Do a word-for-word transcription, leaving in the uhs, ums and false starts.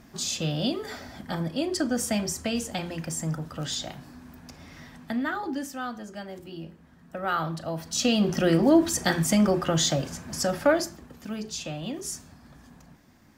chain, and into the same space I make a single crochet. And now this round is gonna be a round of chain three loops and single crochets. So first three chains,